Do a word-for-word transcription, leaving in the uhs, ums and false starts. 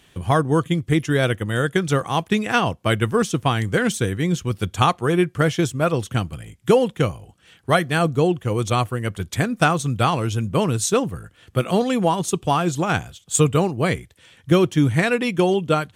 Hardworking, patriotic Americans are opting out by diversifying their savings with the top-rated precious metals company, Goldco. Right now, Goldco is offering up to ten thousand dollars in bonus silver, but only while supplies last, so don't wait. Go to Hannity Gold dot